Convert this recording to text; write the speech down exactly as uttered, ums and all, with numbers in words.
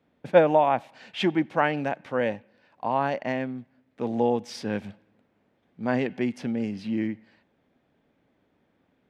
of her life, she'll be praying that prayer. I am the Lord's servant. May it be to me as you